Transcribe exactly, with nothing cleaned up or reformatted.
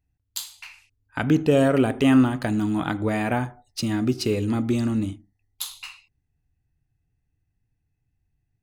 Abi tero latina ka nongo agwera ceng abicel ma bino ni.